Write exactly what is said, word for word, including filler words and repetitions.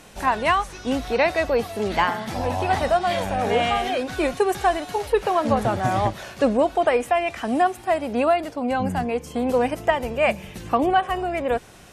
하며 인기를 끌고 있습니다. 정말 인기가 대단하셨어요. 네. 올 한해 인기 유튜브 스타들이 통출동한 거잖아요. 또 무엇보다 이 싸이의 강남 스타일이 리와인드 동영상의 주인공을 했다는 게 정말 한국인으로